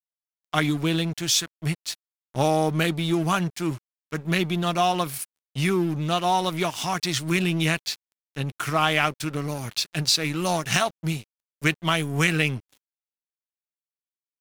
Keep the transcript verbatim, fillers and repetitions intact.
Are you willing to submit? Or maybe you want to, but maybe not all of you, not all of your heart is willing yet. Then cry out to the Lord and say, Lord, help me with my willing.